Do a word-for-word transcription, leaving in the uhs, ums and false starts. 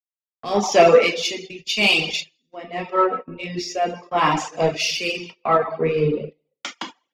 Also, it should be changed whenever new subclass of shape are created.